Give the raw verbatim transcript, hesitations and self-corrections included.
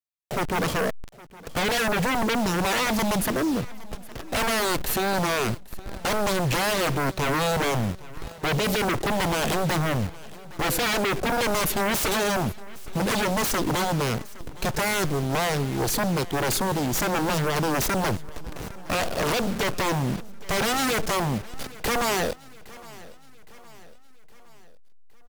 ألا نجوم منه ولا أعظم من في الأمة. ألا يكفينا أنهم جاهدوا طويلا وبذلوا كل ما عندهم وفعلوا كل ما في وسعهم من أجل نصل إلينا كتاب الله وسنة رسوله صلى الله عليه وسلم غدة طرية كما